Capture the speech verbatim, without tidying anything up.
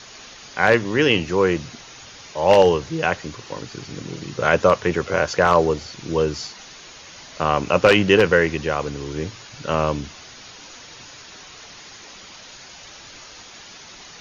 I really enjoyed all of the acting performances in the movie, but I thought Pedro Pascal was was um, I thought he did a very good job in the movie. Um,